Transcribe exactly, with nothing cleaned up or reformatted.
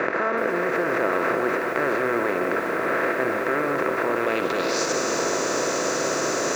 Comet Missus Dove with azure wings and burns upon my breast.